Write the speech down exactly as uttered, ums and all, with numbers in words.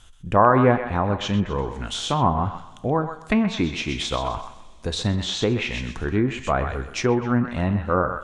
Darya Alexandrovna saw, or fancied she saw, the sensation produced by her children and her.